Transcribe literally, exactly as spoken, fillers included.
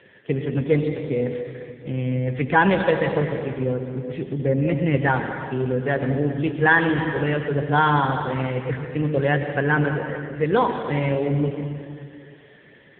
כדי שנותן שתקף, וגם יש את היכולת הטבעיות, הוא באמת נהדר, כאילו, יודע, אמרו, בלי פלאנים, הוא לא יהיה אותו דבר, תכנסים אותו ליד פלם, ולא, הוא